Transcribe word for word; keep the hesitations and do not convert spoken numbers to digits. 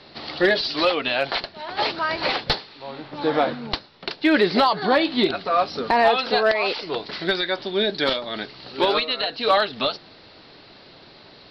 We're slow, Dad. Oh, mine. Stay back. Dude, it's not breaking. That's awesome. That How is great. That possible? Because I got the lid uh, on it. Well, we did that too. Ours busted.